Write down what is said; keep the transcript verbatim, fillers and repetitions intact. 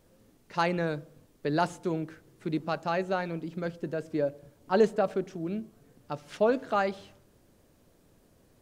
keine Belastung für die Partei sein. Und ich möchte, dass wir alles dafür tun, erfolgreich